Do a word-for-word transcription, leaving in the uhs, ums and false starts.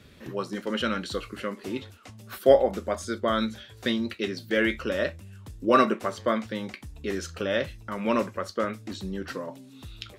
was the information on the subscription page. Four of the participants think it is very clear, one of the participants think it is clear, and one of the participants is neutral.